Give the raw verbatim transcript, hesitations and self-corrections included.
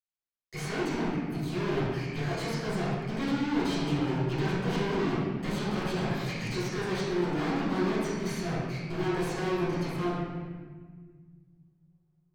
Ты смотри, идиот, я хочу сказать, ты даже не очень умный, и даже пожилой, таким как я. Хочу сказать, что не надо бояться писать, не надо свои вот эти фан...